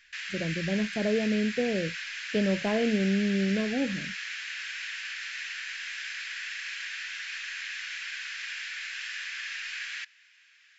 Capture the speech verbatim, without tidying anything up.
que también van a estar obviamente que no cabe ni, un, ni una aguja.